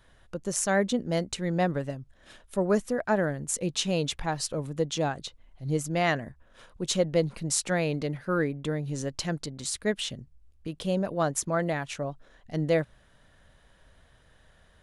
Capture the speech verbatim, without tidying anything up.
But the sergeant meant to remember them, for with their utterance a change passed over the judge, and his manner, which had been constrained and hurried during his attempted description, became at once more natural, and therefore